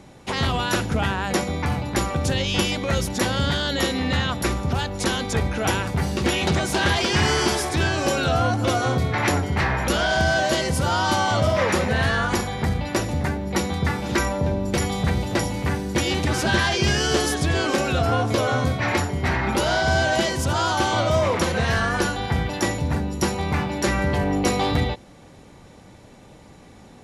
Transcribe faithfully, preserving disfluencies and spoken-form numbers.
How I cried, the tables turning now, her turn to cry, because I used to love her, but it's all over now. Because I used to love her, but it's all over now.